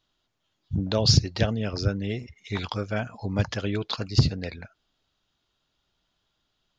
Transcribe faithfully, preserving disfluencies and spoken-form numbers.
Dans ses dernières années, il revint aux matériaux traditionnels.